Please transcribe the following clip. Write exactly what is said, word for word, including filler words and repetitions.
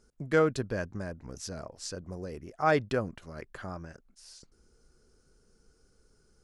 "Go to bed, mademoiselle," said Milady. "I don't like comments."